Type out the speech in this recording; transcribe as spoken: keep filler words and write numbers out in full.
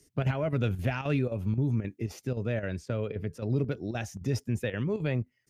But however, the value of movement is still there. And so if it's a little bit less distance that you're moving,